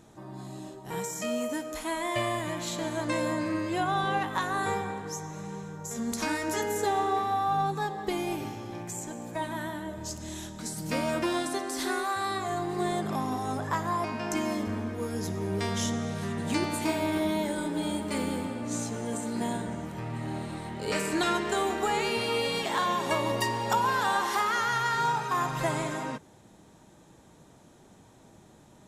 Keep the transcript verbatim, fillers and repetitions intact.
I see the passion in your eyes. Sometimes it's all a big surprise, 'cause there was a time when all I did was wish you'd tell me this was love. It's not the way I hoped or how I planned.